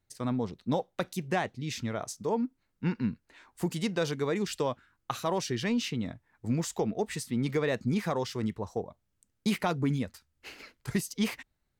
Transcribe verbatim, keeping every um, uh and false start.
она может. Но покидать лишний раз дом... М-м. Фукидид даже говорил, что о хорошей женщине в мужском обществе не говорят ни хорошего, ни плохого. Их как бы нет. То есть их